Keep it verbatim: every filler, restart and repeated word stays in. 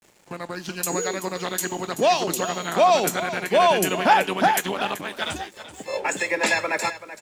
When I'm raising, you know I gotta go to try to keep up with the whoa, whoa, whoa, whoa, hey, hey. I stick in the nap and I come.